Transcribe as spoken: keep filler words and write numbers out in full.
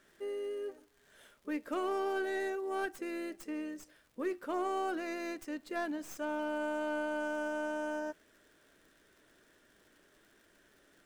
We call it what it is. We call it a genocide.